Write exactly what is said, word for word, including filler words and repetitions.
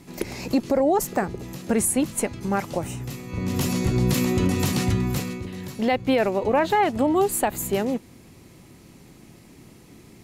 И просто присыпьте морковь. Для первого урожая, думаю, совсем не